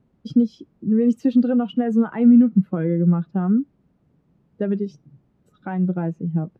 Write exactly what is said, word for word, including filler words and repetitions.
ich nicht, will ich zwischendrin noch schnell so eine ein-Minuten-Folge gemacht haben, damit ich dreiunddreißig habe.